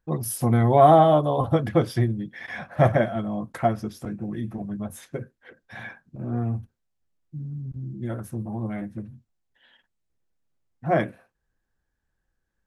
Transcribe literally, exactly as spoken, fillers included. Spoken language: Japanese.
それは、あの、両親に、はい、あの、感謝しておいてもいいと思います。うん、うんいや、そんなことないですよ。はい。